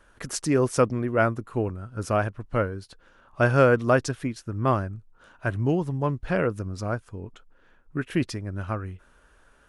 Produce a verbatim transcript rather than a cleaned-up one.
could steal suddenly round the corner, as I had proposed, I heard lighter feet than mine, and more than one pair of them, as I thought, retreating in a hurry.